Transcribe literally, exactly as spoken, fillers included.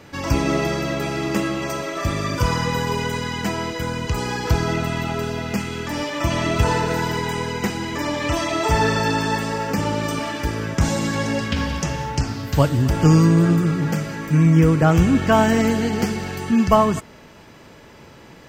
Phận tư nhiều đắng cay bao